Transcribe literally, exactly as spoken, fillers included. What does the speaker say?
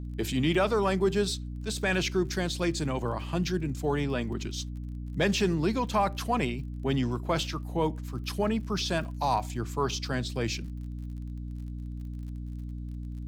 If you need other languages, the Spanish Group translates in over one hundred forty languages. Mention Legal Talk twenty when you request your quote for twenty percent off your first translation.